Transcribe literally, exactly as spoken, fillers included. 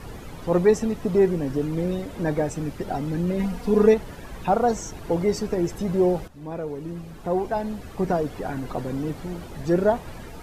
torbeesinitti deebina jennee nagaasinitti dhaamannee turre har'as ogeessota istiidiyoo mara waliin ta'uudhaan kutaa itti aanu qabanneetu jirra.